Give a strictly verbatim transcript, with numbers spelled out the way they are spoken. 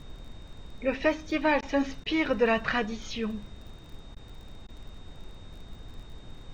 Le festival s'inspire de la tradition.